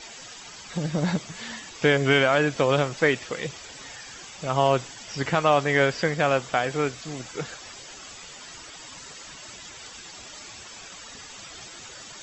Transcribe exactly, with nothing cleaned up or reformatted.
对对对，而且走得很废腿，然后只看到那个剩下的白色柱子。